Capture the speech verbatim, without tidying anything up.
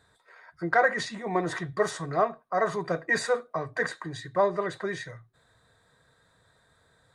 Encara que sigui un manuscrit personal, ha resultat ésser el text principal de l'expedició.